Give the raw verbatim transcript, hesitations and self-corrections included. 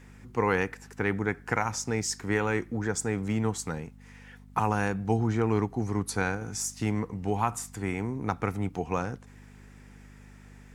projekt, který bude krásnej, skvělej, úžasnej, výnosnej. Ale bohužel ruku v ruce s tím bohatstvím na první pohled